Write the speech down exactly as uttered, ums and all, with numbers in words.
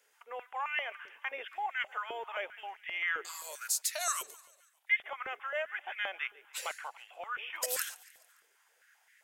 No, Brian, and he's going after all that I hold dear. Oh, that's terrible. He's coming after everything, Andy. My purple horseshoes,